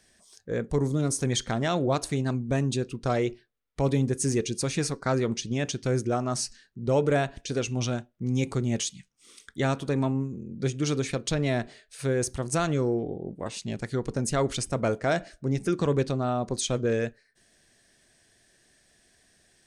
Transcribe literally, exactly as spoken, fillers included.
porównując te mieszkania, łatwiej nam będzie tutaj podjąć decyzję, czy coś jest okazją, czy nie, czy to jest dla nas dobre, czy też może niekoniecznie. Ja tutaj mam dość duże doświadczenie w sprawdzaniu właśnie takiego potencjału przez tabelkę, bo nie tylko robię to na potrzeby